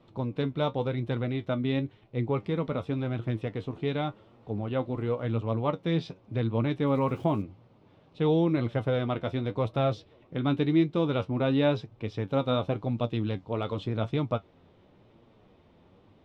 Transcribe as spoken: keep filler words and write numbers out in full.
contempla poder intervenir también en cualquier operación de emergencia que surgiera, como ya ocurrió en los baluartes del Bonete o el Orejón. Según el jefe de demarcación de costas, el mantenimiento de las murallas, que se trata de hacer compatible con la consideración